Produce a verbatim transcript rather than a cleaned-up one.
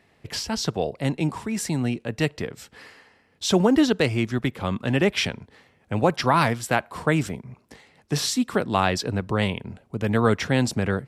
accessible, and increasingly addictive. So when does a behavior become an addiction? And what drives that craving? The secret lies in the brain, with a neurotransmitter